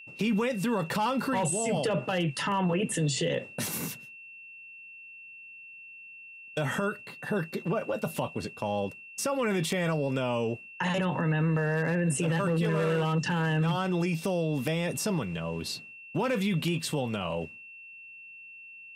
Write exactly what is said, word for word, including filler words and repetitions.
He went through a concrete all wall. All souped up by Tom Waits and shit. The Herc, Herc, what, what the fuck was it called? Someone in the channel will know. I don't remember. I haven't seen the that movie in a really long time. Non-lethal van. Someone knows. One of you geeks will know.